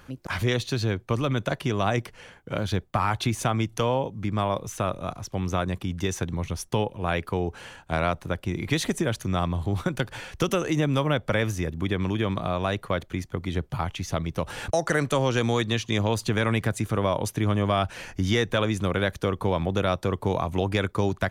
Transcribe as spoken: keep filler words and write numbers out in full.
A vieš čo, že podľa mňa taký like, že páči sa mi to, by mal sa aspoň za nejakých desať, možno sto lajkov rád taký, keď si dáš tú námahu, tak toto idem normálne prevziať, budem ľuďom lajkovať príspevky, že páči sa mi to. Okrem toho, že môj dnešný host Veronika Cifrová Ostrihoňová je televíznou redaktorkou a moderátorkou a vlogerkou, tak